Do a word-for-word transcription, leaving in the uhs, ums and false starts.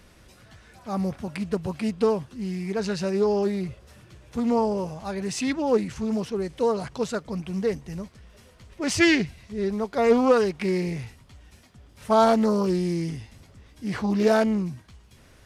Vamos poquito a poquito y gracias a Dios hoy fuimos agresivos y fuimos sobre todo las cosas contundentes, ¿no? Pues sí, eh, no cabe duda de que Fano y, y Julián